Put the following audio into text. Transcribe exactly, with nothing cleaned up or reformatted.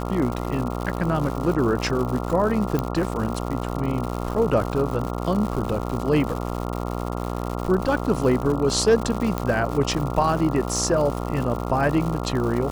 dispute in economic literature regarding the difference between productive and unproductive labor. Productive labor was said to be that which embodied itself in abiding material